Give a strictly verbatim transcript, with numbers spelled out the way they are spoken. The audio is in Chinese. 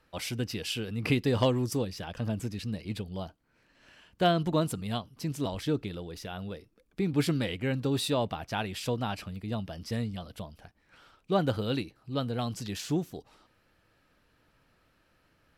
老师的解释，你可以对号入座一下，看看自己是哪一种乱。但不管怎么样，镜子老师又给了我一些安慰，并不是每个人都需要把家里收纳成一个样板间一样的状态，乱的合理，乱的让自己舒服，